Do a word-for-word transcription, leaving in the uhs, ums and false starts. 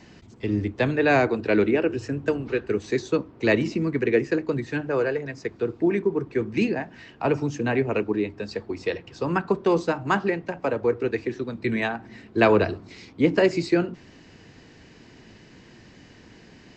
El dictamen de la Contraloría representa un retroceso clarísimo que precariza las condiciones laborales en el sector público porque obliga a los funcionarios a recurrir a instancias judiciales que son más costosas, más lentas para poder proteger su continuidad laboral. Y esta decisión